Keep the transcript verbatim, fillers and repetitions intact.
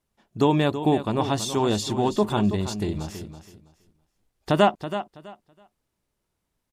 動脈硬化の発症や死亡と関連しています。ただ、